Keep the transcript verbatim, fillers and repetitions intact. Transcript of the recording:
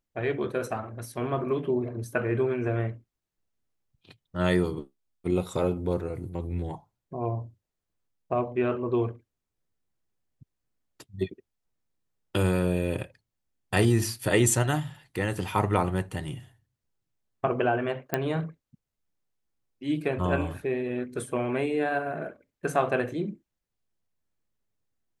هيبقوا تسعة بس هم بلوتو يعني استبعدوه من زمان. ايوه، بيقول لك خرج بره المجموع. اه. طب يلا دور. آه، أي في أي سنة كانت الحرب العالمية التانية؟ الحرب العالمية التانية دي كانت اه. ألف تسعمية تسعة وتلاتين.